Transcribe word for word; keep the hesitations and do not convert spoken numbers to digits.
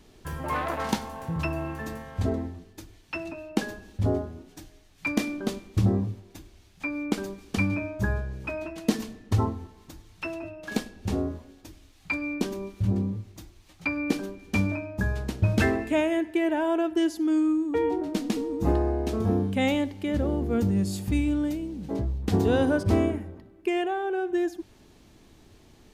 Can't get out of this mood, can't get over this feeling, just can't get out of this mood.